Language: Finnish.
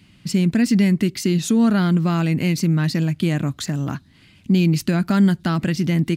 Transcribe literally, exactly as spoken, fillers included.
presidentiksi suoraan vaalin ensimmäisellä kierroksella. Niinistöä kannattaa presidentti